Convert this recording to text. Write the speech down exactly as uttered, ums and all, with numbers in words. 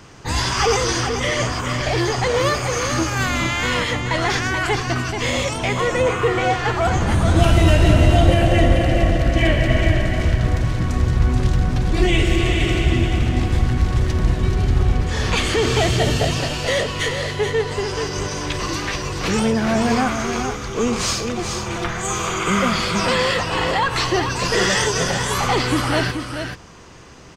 Ala, ito na yung kulit ako. Buhatin natin! Buhatin natin! Here! Uy, may nanganganak. Uy, uy. Alak!